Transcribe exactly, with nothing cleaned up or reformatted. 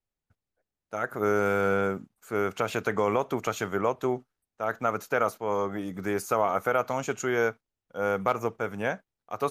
tak, w, w czasie tego lotu, w czasie wylotu, tak, nawet teraz, po, gdy jest cała afera, to on się czuje bardzo pewnie, a to